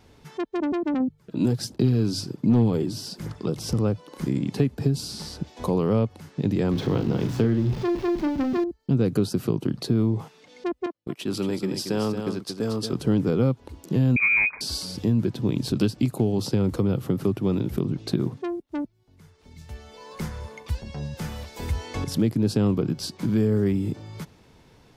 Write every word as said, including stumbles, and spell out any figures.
Next is noise. Let's select the type hiss, color up, and the amps around nine thirty. And that goes to filter two, which doesn't make any sound because it's down, so turn that up. And in between, so there's equal sound coming out from filter one and filter two. It's making the sound, but it's very